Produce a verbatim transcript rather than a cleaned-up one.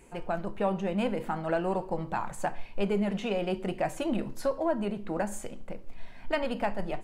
quando pioggia e neve fanno la loro comparsa ed energia elettrica a singhiozzo o addirittura assente. La nevicata di